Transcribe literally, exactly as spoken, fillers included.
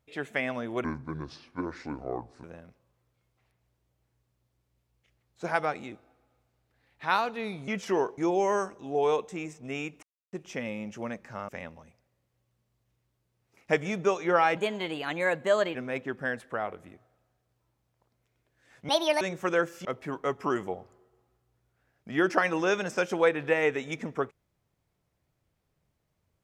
your family would have been especially hard for them. So how about you? How do you sure your loyalties need to change when it comes to family? Have you built your identity on your ability to make your parents proud of you? Maybe you're looking for their ap- approval. You're trying to live in such a way today that you can procure.